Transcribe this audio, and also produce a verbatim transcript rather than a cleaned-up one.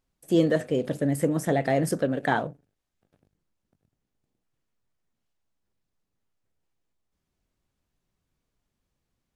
tiendas que pertenecemos a la cadena de supermercado.